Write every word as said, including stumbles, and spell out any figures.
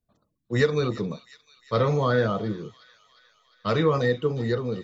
ഉയർന്നു നിൽക്കുന്ന പരമമായ അറിവ് അറിവാണ് ഏറ്റവും ഉയർന്നു നിൽക്കുന്നത്.